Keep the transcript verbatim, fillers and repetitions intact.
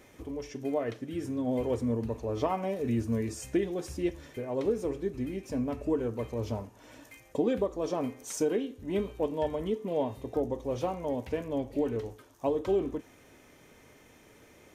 Тому що бувають різного розміру баклажани, різної стиглості, але ви завжди дивіться на колір баклажану. Коли баклажан сирий, він одноманітного, такого баклажанного темного кольору. Але коли він